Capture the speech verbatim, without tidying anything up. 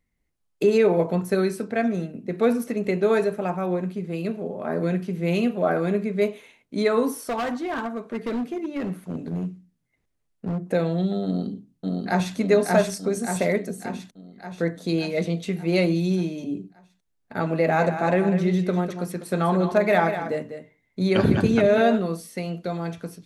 Eu, aconteceu isso pra mim. Depois dos trinta e dois, eu falava, ah, o ano que vem eu vou, aí o ano que vem eu vou, aí o ano que vem. E eu só adiava, porque eu não queria, no fundo, né? Então, hum, acho que Deus faz acho, as coisas acho, certas, assim, acho, acho, porque a gente vê aí a mulherada para um dia de tomar anticoncepcional, no outro tá grávida. E eu fiquei anos sem tomar anticoncepcional.